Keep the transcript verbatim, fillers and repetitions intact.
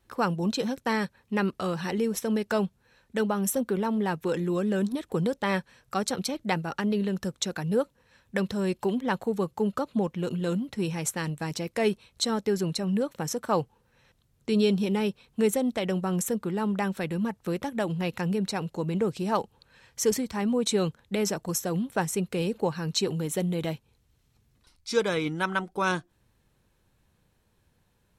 khoảng bốn triệu ha, nằm ở hạ lưu sông Mekong. Đồng bằng sông Cửu Long là vựa lúa lớn nhất của nước ta, có trọng trách đảm bảo an ninh lương thực cho cả nước. Đồng thời cũng là khu vực cung cấp một lượng lớn thủy hải sản và trái cây cho tiêu dùng trong nước và xuất khẩu. Tuy nhiên, hiện nay, người dân tại đồng bằng sông Cửu Long đang phải đối mặt với tác động ngày càng nghiêm trọng của biến đổi khí hậu. Sự suy thoái môi trường đe dọa cuộc sống và sinh kế của hàng triệu người dân nơi đây. Chưa đầy năm năm qua,